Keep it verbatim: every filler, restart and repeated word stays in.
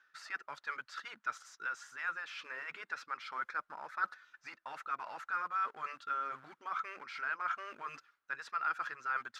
auf dem Betrieb, dass es sehr, sehr schnell geht, dass man Scheuklappen aufhat, sieht Aufgabe, Aufgabe und äh, gut machen und schnell machen und dann ist man einfach in seinem Betrieb